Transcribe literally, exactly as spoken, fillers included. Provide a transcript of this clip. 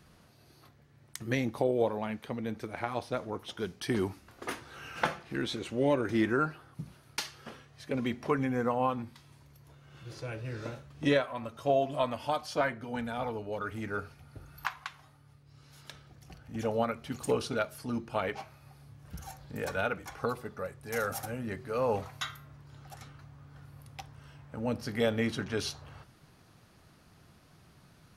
main cold water line coming into the house. That works good too. Here's his water heater. He's going to be putting it on this side here, right? Yeah, on the cold, on the hot side going out of the water heater. You don't want it too close to that flue pipe. Yeah, that'd be perfect right there. There you go. And once again, these are just